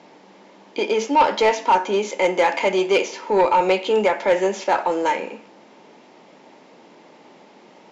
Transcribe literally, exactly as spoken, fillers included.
It is not just parties and their candidates who are making their presence felt online.